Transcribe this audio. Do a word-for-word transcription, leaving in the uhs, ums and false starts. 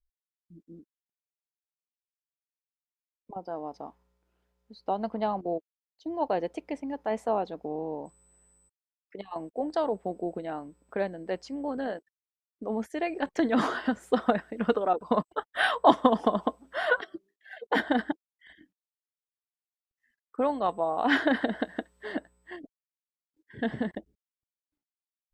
음, 음. 맞아, 맞아. 그래서 나는 그냥 뭐 친구가 이제 티켓 생겼다 했어가지고 그냥 공짜로 보고 그냥 그랬는데 친구는 너무 쓰레기 같은 영화였어 이러더라고. 어, 그런가 봐.